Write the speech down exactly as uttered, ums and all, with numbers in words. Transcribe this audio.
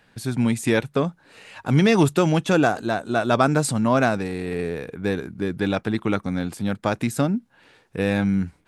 Eso es muy cierto. A mí me gustó mucho la, la, la, la banda sonora de, de, de- de la película con el señor Pattison. Em,